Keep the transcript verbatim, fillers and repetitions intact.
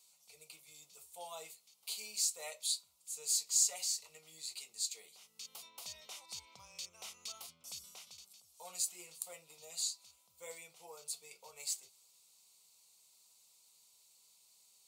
I'm going to give you the five key steps to success in the music industry. Honesty and friendliness. Very important to be honest.